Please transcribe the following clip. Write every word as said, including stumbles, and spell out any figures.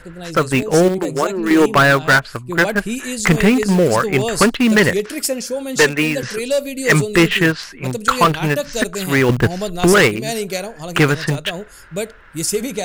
of the old exactly one-reel biographs of Griffith contained more in twenty minutes than these ambitious, incontinent six-reel displays give us in